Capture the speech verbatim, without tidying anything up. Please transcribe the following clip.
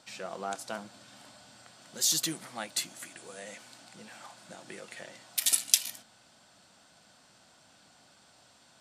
shot last time. Let's just do it from like two feet away. You know, that'll be okay.